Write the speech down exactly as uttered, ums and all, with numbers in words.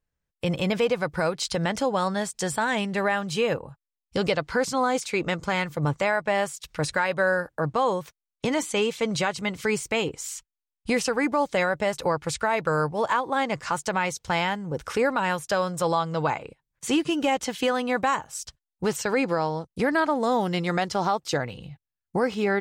an innovative approach to mental wellness designed around you. You'll get a personalized treatment plan from a therapist, prescriber, or both in a safe and judgment-free space. Your Cerebral therapist or prescriber will outline a customized plan with clear milestones along the way, so you can get to feeling your best. With Cerebral, you're not alone in your mental health journey. We're here